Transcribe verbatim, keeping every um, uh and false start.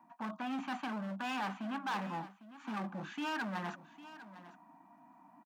Potencias europeas, sin embargo, se opusieron a las